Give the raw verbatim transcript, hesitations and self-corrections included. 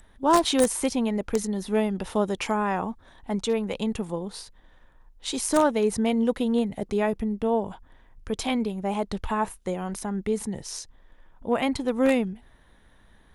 While she was sitting in the prisoner's room before the trial, and during the intervals, she saw these men looking in at the open door, pretending they had to pass there on some business, or enter the room